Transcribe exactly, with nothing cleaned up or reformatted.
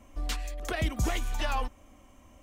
Pay the way for y'all.